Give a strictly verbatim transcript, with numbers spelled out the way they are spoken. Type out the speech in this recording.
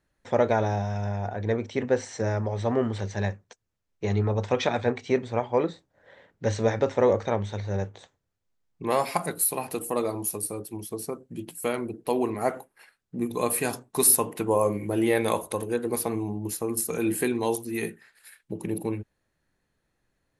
بتفرج على اجنبي كتير، بس معظمهم مسلسلات. يعني ما بتفرجش على افلام كتير بصراحه خالص، بس بحب اتفرج اكتر على مسلسلات. ما حقك الصراحة تتفرج على المسلسلات المسلسلات بتفهم بتطول معاك. بيبقى فيها قصة بتبقى مليانة أكتر غير مثلا المسلسل الفيلم قصدي. ممكن يكون